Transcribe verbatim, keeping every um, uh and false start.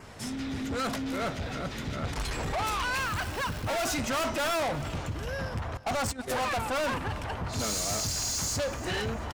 Oh, she dropped down! I thought she was about the front! No, no, I... Shit, dude!